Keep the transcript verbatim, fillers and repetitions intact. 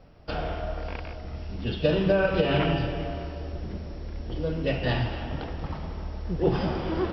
Just get him there at the end. Just let him get there. Oof.